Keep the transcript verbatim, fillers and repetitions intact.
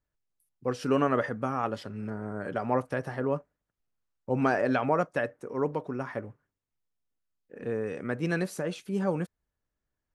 برشلونة انا بحبها علشان آه، العمارة بتاعتها حلوة. هما العمارة بتاعت اوروبا كلها حلوة. آه، مدينة نفسي اعيش فيها ونفسي